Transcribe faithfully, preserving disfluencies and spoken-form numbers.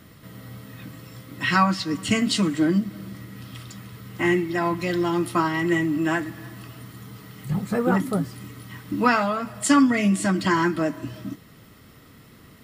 house with ten children, and all get along fine, and not... Don't say well first. Well, some rain sometime, but